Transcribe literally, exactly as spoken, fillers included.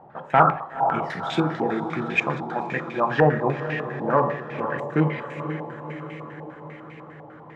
femme, et son chien qui avait plus de chances de transmettre leur gène. Donc l'homme doit rester